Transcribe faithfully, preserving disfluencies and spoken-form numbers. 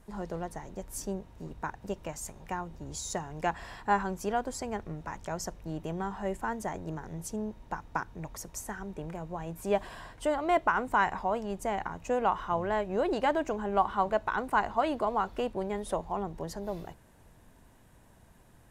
去到咧就係一千二百億嘅成交以上㗎。誒恆指咧都升緊五百九十二點啦，去翻就係二萬五千八百六十三點嘅位置啊。仲有咩板塊可以即係啊追落後咧？如果而家都仲係落後嘅板塊，可以講話基本因素可能本身都唔係